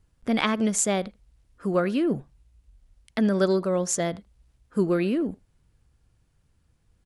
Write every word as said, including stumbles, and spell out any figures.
Then Agnes said, "Who are you?" And the little girl said, "Who are you?"